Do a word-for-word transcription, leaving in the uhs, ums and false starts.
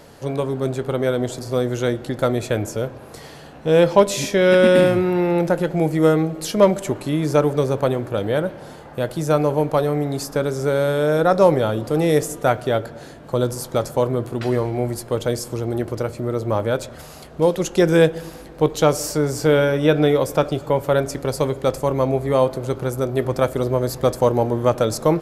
Rządowych będzie premierem jeszcze co najwyżej kilka miesięcy. Choć, tak jak mówiłem, trzymam kciuki zarówno za panią premier, jak i za nową panią minister z Radomia. I to nie jest tak, jak koledzy z Platformy próbują mówić społeczeństwu, że my nie potrafimy rozmawiać. Bo otóż kiedy podczas z jednej z ostatnich konferencji prasowych Platforma mówiła o tym, że prezydent nie potrafi rozmawiać z Platformą Obywatelską,